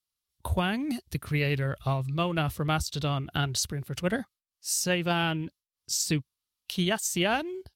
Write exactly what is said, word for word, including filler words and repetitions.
Kwang, the creator of Mona for Mastodon and Sprint for Twitter. Sevan Sukiasian,